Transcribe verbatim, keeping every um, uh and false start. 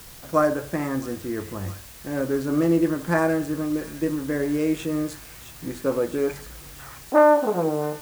apply the fans into your plane. You know, there's a many different patterns, different different variations. Do stuff like this.